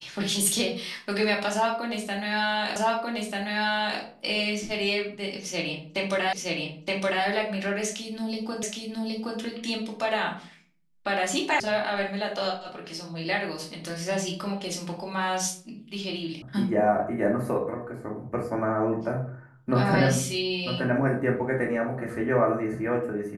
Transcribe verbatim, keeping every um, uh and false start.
Porque es que lo que me ha pasado con esta nueva, pasado con esta nueva eh, serie de serie, temporada, serie, temporada de Black Mirror es que no le encuentro, es que no le encuentro el tiempo para, para sí, para a, a vérmela toda porque son muy largos. Entonces así como que es un poco más digerible. Y ya, y ya nosotros, que somos personas adultas, no Ay, tenemos, no sí. tenemos el tiempo que teníamos, qué sé yo, a los dieciocho diecisiete